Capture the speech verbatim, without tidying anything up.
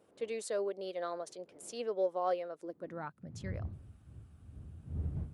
To do so would need an almost inconceivable volume of liquid rock material.